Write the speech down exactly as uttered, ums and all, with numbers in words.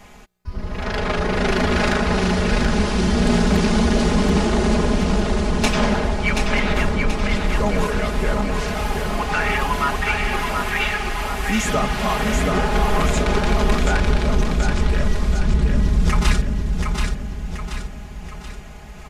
Don't worry, I'll get him. What the hell am I thinking? You stop talking, stop talking. I'm back, I'm back, I'm back.